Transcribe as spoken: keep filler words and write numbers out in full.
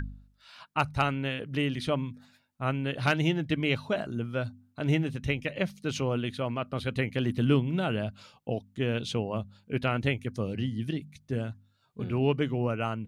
Att han blir liksom, han, han hinner inte med själv. Han hinner inte tänka efter så liksom att man ska tänka lite lugnare och så, utan han tänker för ivrigt. Och då begår han